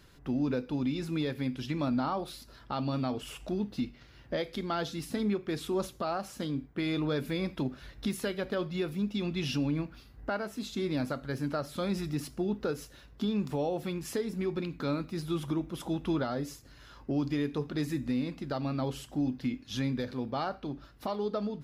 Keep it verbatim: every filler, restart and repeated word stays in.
Turismo e Eventos de Manaus, a Manaus Cult, é que mais de cem mil pessoas passem pelo evento que segue até o dia vinte e um de junho para assistirem às apresentações e disputas que envolvem seis mil brincantes dos grupos culturais. O diretor-presidente da Manaus Cult, Gender Lobato, falou da mudança